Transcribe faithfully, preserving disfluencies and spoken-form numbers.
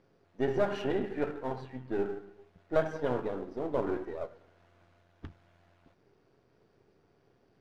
Des archers furent ensuite placés en garnison dans le théâtre.